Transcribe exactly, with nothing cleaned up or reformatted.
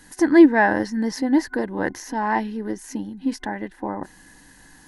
Instantly rose, and as soon as Goodwood saw he was seen, he started forward.